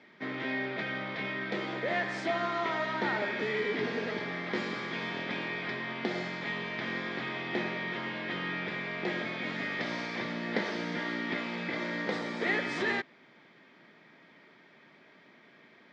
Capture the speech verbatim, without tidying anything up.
It's all I need. It's it.